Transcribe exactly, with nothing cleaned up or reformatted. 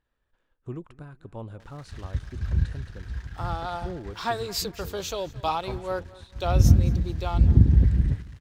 who looked back upon her past life with contentment. Uh, highly superficial body work does need to be done.